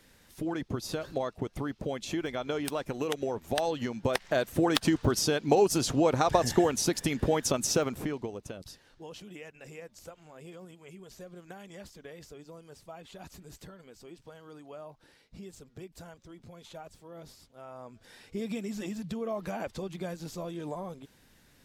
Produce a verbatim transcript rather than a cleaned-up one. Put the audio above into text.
forty percent mark with three-point shooting. I know you'd like a little more volume, but at forty-two percent, Moses Wood, how about scoring sixteen points on seven field goal attempts? Well, shoot, he had he had something like he only he went seven of nine yesterday, so he's only missed five shots in this tournament. So he's playing really well. He had some big time three-point shots for us. Um, he again, he's a, he's a do-it-all guy. I've told you guys this all year long.